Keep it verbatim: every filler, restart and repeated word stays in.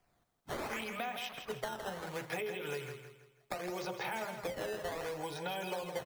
We mashed the button repeatedly, but it was apparent that the was no longer